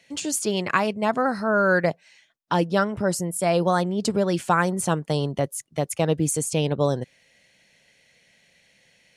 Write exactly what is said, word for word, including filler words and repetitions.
Interesting. I had never heard a young person say, well, I need to really find something that's that's going to be sustainable in the